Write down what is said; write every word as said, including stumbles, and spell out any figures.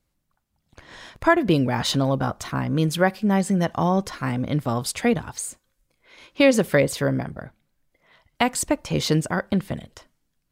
Part of being rational about time means recognizing that all time involves trade-offs. Here's a phrase to remember. Expectations are infinite.